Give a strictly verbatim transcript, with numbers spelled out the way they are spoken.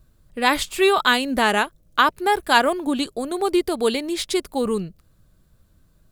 রাষ্ট্রীয় আইন দ্বারা আপনার কারণগুলি অনুমোদিত বলে নিশ্চিত করুন।